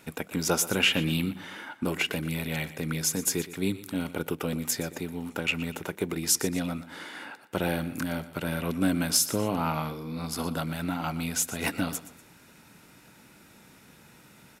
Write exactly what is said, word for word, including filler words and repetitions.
je takým zastrešením do určitej miery aj v tej miestnej cirkvi pre túto iniciatívu, takže mi je to také blízke nielen pre, pre rodné mesto a zhoda mena a miesta je naozaj